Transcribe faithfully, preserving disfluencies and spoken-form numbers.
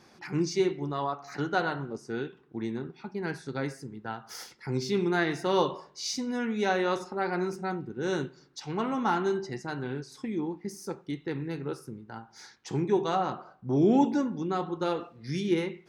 당시의 문화와 다르다라는 것을 우리는 확인할 수가 있습니다. 당시 문화에서 신을 위하여 살아가는 사람들은 정말로 많은 재산을 소유했었기 때문에 그렇습니다. 종교가 모든 문화보다 위에